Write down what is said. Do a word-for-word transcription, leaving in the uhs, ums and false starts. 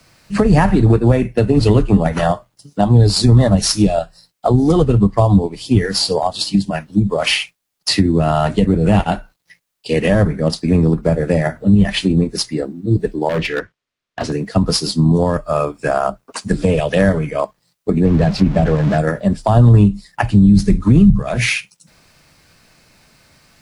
pretty happy with the way that things are looking right now. Now I'm going to zoom in. I see a, a little bit of a problem over here, so I'll just use my blue brush to uh, get rid of that. Okay, there we go. It's beginning to look better there. Let me actually make this be a little bit larger as it encompasses more of the, the veil. There we go. We're getting that to be better and better. And finally, I can use the green brush